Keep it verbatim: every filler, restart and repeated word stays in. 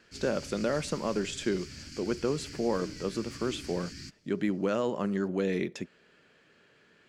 steps, and there are some others too, but with those four, those are the first four, you'll be well on your way to